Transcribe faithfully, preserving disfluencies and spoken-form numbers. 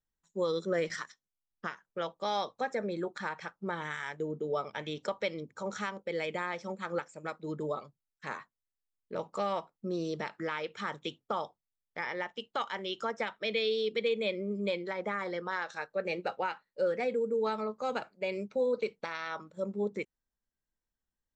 เวิร์กเลยค่ะค่ะแล้วก็ก็จะมีลูกค้าทักมาดูดวงอันนี้ก็เป็นค่อนข้างเป็นรายได้ช่องทางหลักสำหรับดูดวงค่ะแล้วก็มีแบบไลฟ์ผ่านติ๊กต็อกแต่ละติ๊กต็อกอันนี้ก็จะไม่ได้ไม่ได้เน้นเน้นรายได้เลยมากค่ะก็เน้นแบบว่าเออได้ดูดวงแล้วก็แบบเน้นผู้ติดตามเพิ่มผู้ติด